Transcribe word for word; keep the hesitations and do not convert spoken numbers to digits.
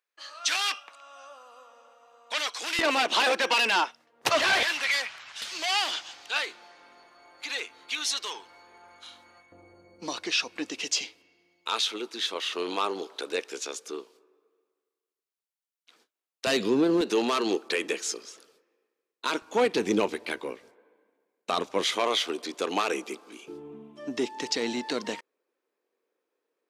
চুপ! কোন খুনি আমার ভাই হতে পারে না। এখান থেকে মা! এই কি রে, কি হয়েছে তো? মাকে স্বপ্নে দেখেছি। আসলে তুই সবসময় মার মুখটা দেখতে চাস তো, তাই ঘুমের মধ্যে মার মুখটাই দেখছস। আর কয়টা দিন অপেক্ষা কর, তারপর সরাসরি তুই তোর মারেই দেখবি। দেখতে চাইলেই তোর দেখ